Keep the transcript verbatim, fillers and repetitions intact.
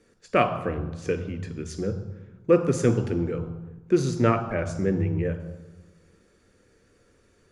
"Stop, friend," said he to the smith. "Let the simpleton go. This is not past mending yet."